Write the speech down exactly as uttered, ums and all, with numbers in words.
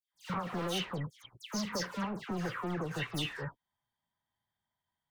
Population. Jesus might be the food of the future.